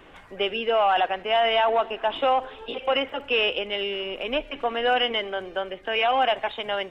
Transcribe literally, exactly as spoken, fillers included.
debido a la cantidad de agua que cayó, y es por eso que en el en este comedor en el, donde estoy ahora, calle noventa